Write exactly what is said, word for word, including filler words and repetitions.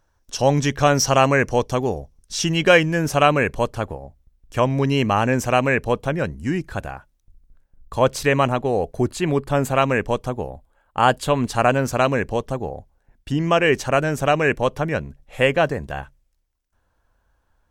정직한 사람을 벗하고 신의가 있는 사람을 벗하고 견문이 많은 사람을 벗하면 유익하다. 거칠에만 하고 곧지 못한 사람을 벗하고 아첨 잘하는 사람을 벗하고 빈말을 잘하는 사람을 벗하면 해가 된다.